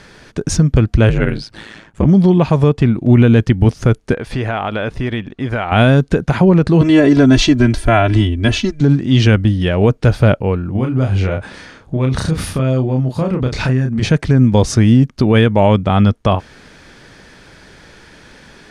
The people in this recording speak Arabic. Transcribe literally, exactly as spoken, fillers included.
simple pleasures. فمنذ اللحظات الأولى التي بثت فيها على أثير الإذاعات تحولت الأغنية إلى نشيد فعلي، نشيد للإيجابية والتفاؤل والبهجة والخفة ومقاربة الحياة بشكل بسيط ويبعد عن التعب.